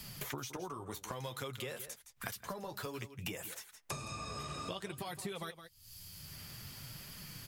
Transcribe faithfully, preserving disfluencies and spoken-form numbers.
First order with promo code GIFT. That's promo code GIFT. Welcome to part two of our...